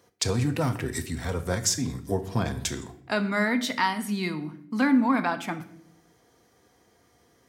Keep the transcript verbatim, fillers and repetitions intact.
Tell your doctor if you had a vaccine or plan to. Emerge as you. Learn more about Trump.